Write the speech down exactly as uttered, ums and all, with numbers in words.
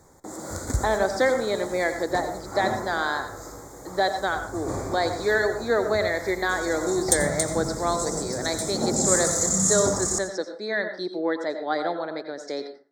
I don't know, certainly in America, that that's not that's not cool. Like, you're you're a winner. If you're not, you're a loser, and what's wrong with you? And I think it sort of instills this sense of fear in people where it's like, well, I don't want to make a mistake.